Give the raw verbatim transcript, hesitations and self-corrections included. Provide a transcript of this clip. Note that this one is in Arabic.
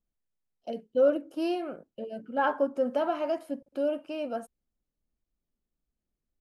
التركي. آه، لا كنت متابعة حاجات في التركي بس.